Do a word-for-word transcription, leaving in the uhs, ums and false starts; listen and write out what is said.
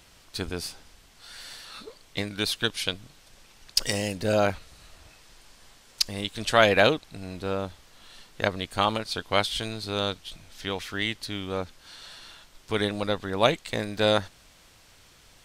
to this in the description, and uh, and you can try it out. And uh, if you have any comments or questions, uh, feel free to uh, put in whatever you like, and uh,